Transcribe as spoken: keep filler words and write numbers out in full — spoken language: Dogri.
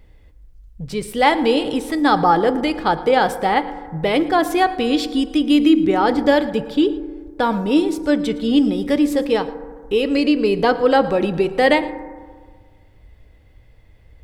जिसलै में इस नाबालग दे खाते आस्तै बैंक आसेआ पेश कीती गेदी ब्याज दर दिक्खी तां में इस पर जकीन नेईं करी सकेआ। एह् मेरी मेदा कोला बड़ी बेहतर ऐ।